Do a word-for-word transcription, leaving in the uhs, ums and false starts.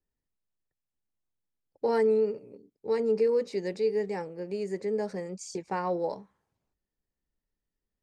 哇，你哇，你给我举的这个两个例子真的很启发我。